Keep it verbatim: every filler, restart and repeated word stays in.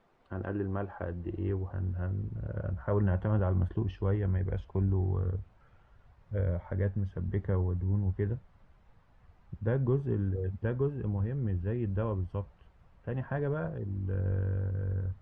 هنقلل ملح قد ايه، وهنحاول نعتمد على المسلوق شوية، ما يبقاش كله حاجات مسبكة ودهون وكده. ده جزء ده جزء مهم زي الدواء بالظبط. تاني حاجة بقى